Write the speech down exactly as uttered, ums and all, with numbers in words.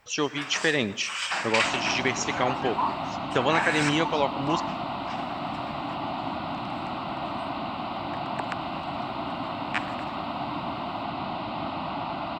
de ouvir diferente. Eu gosto de diversificar um pouco. Então eu vou na academia, eu coloco música.